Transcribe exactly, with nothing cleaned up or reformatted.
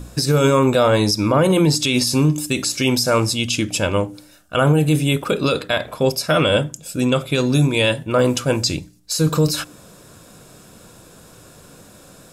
What's going on, guys? My name is Jason for the Extreme Sounds YouTube channel, and I'm going to give you a quick look at Cortana for the Nokia Lumia nine twenty. So Cortana